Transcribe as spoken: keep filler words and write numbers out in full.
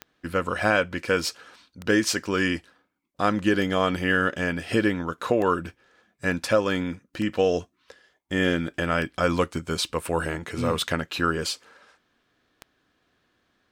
we've ever had, because basically I'm getting on here and hitting record and telling people in, and I, I looked at this beforehand because mm. I was kind of curious.